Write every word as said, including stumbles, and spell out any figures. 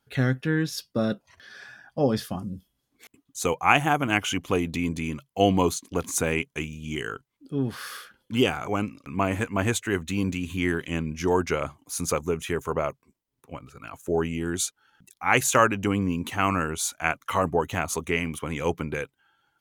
characters, but always fun. So I haven't actually played D and D in almost, let's say, a year. Oof. Yeah, when my my history of D and D here in Georgia, since I've lived here for about, what is it now, four years, I started doing the encounters at Cardboard Castle Games when he opened it